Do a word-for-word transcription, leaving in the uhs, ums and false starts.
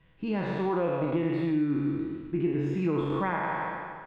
he has sort of begun to begin to see those cracks